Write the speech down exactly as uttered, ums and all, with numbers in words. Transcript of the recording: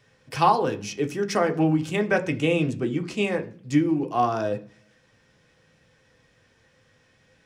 college, if you're trying, well, we can bet the games, but you can't do, uh,